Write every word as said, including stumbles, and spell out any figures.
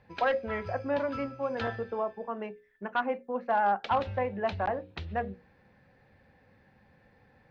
partners. At meron din po na natutuwa po kami na kahit po sa outside Lasal, nag